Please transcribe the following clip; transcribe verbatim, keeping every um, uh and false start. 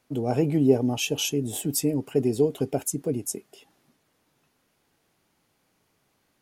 doit régulièrement chercher du soutien auprès des autres partis politiques.